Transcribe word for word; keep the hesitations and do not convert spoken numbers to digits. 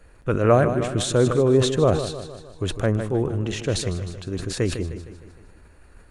But the light which was so glorious to us was painful and distressing to the forsaken.